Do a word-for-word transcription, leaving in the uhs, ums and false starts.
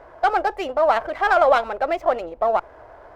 ก็มันก็จริงปะวะคือถ้าเราระวังมันก็ไม่ชนอย่างนี้ปะวะ